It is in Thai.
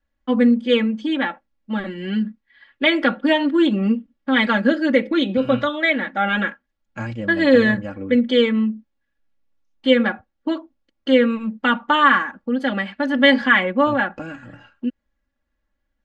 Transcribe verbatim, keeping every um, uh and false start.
เอาเป็นเกมที่แบบเหมือนเล่นกับเพื่อนผู้หญิงสมัยก่อนก็คือเด็กผู้หญิงทุกคนอืมต้องเล่นอ่ะตอนนั้นอ่ะอ่าเกมก็คืออะไรอันนี้ผมอยากรู้เลยเป็นเกมเกมแบบพวกเกมป้าป้าคุณรู้จักไหมก็จะเป็นขายพวกแบบป้าป้าเหรอ